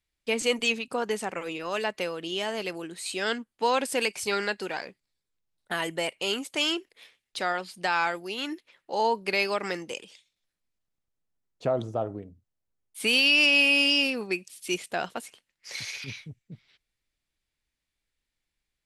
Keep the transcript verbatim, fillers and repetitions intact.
¿Qué científico desarrolló la teoría de la evolución por selección natural? ¿Albert Einstein, Charles Darwin o Gregor Mendel? Charles Darwin. Sí, uy, sí, estaba fácil.